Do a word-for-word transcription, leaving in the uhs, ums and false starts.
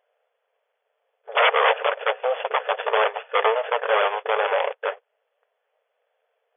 Dare una forza fisica faceva la differenza tra la vita e la morte.